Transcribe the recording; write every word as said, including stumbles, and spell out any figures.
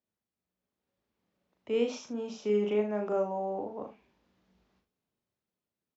песни сиреноголового